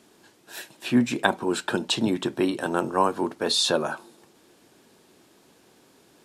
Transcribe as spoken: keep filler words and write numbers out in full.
Fuji apples continue to be an unrivaled best seller.